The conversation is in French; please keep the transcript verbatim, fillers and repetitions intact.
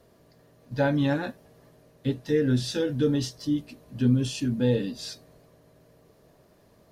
Damiens était le seul domestique de Monsieur Bèze.